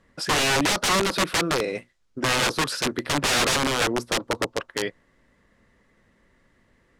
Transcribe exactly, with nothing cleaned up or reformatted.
Sí, yo también no soy fan de, de los dulces en picante, la verdad no me gusta un poco porque